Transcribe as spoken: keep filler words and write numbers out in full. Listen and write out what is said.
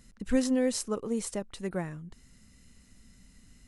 The prisoner slowly stepped to the ground.